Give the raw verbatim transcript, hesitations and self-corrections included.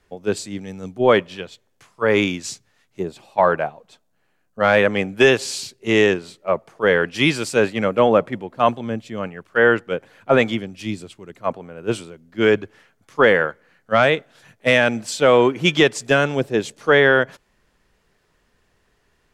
this evening. The boy just prays his heart out, right? I mean, this is a prayer. Jesus says, you know, don't let people compliment you on your prayers, but I think even Jesus would have complimented. This was a good prayer, right? And so he gets done with his prayer.